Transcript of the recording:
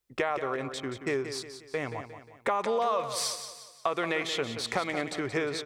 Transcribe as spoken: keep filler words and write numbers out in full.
gather into his family. God loves other nations coming into his